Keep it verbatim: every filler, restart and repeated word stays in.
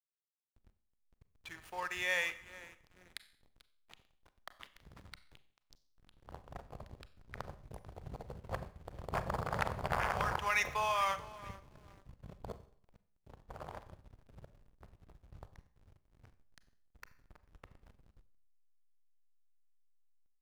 two forty-eight. four twenty-four.